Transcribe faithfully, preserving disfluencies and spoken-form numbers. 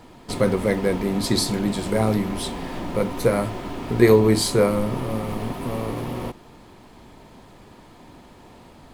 Despite the fact that they insist on religious values, but uh, they always uh, uh,